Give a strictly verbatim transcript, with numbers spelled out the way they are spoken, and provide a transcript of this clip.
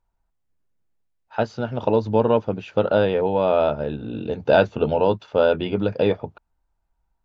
حاسس ان احنا خلاص بره، فمش فارقه. هو ال... انت قاعد في الامارات فبيجيب لك اي حكم.